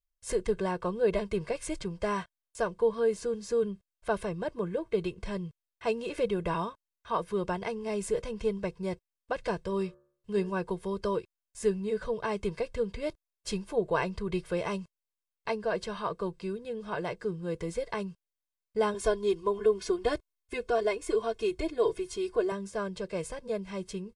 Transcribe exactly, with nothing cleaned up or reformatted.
Sự thực là có người đang tìm cách giết chúng ta. Giọng cô hơi run run và phải mất một lúc để định thần. Hãy nghĩ về điều đó. Họ vừa bán anh ngay giữa thanh thiên bạch nhật, bắt cả tôi, người ngoài cuộc vô tội. Dường như không ai tìm cách thương thuyết. Chính phủ của anh thù địch với anh. Anh gọi cho họ cầu cứu nhưng họ lại cử người tới giết anh. Lang John nhìn mông lung xuống đất. Việc tòa lãnh sự Hoa Kỳ tiết lộ vị trí của Lang John cho kẻ sát nhân hay chính